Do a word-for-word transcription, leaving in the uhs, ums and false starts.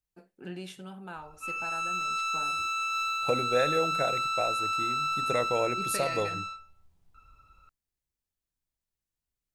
lixo normal, separadamente, claro. Óleo velho é um cara que passa aqui que troca óleo E pro pega. sabão.